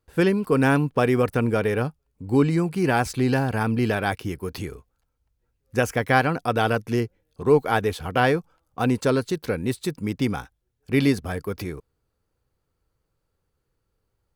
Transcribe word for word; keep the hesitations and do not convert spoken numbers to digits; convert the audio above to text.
फिल्मको नाम परिवर्तन गरेर गोलियों की रासलीला रामलीला राखिएको थियो, जसका कारण अदालतले रोक आदेश हटायो अनि चलचित्र निश्चित मितिमा रिलिज भएको थियो।